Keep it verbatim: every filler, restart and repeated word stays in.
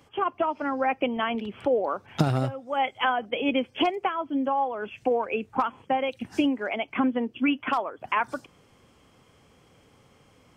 chopped off in a wreck in ninety-four. Uh-huh. So what? Uh, it is ten thousand dollars for a prosthetic finger, and it comes in three colors: African.